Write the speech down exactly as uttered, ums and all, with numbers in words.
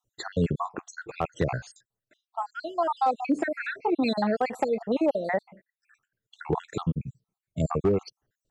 Tell you about this podcast. Well, thanks for having me. I'm really excited to be here. You're welcome. And I really